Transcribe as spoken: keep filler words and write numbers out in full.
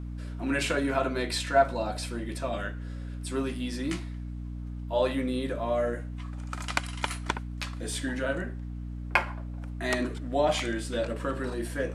I'm going to show you how to make strap locks for your guitar. It's really easy. All you need are a screwdriver and washers that appropriately fit